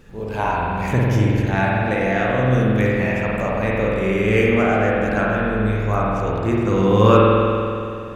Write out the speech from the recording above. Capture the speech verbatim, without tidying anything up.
กูถามกี่ครั้งแล้วมึงไปหาคำตอบให้ตัวเองว่าอะไรจะทำให้มึงมีความสุขที่สุด